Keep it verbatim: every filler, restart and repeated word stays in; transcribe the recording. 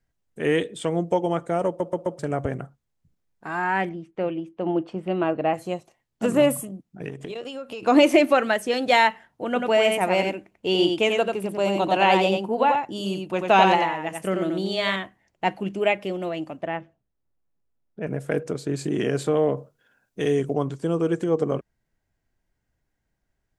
Eh, son un poco más caros, pa- pa- pa- vale la pena. Ah, listo, listo, muchísimas gracias. Ah, no, Entonces, no. Ahí que- yo digo que con esa información ya uno puede saber eh, qué es lo que se puede encontrar allá en Cuba y pues toda la gastronomía, la cultura que uno va a encontrar. En efecto, sí, sí, eso, eh, como destino turístico te lo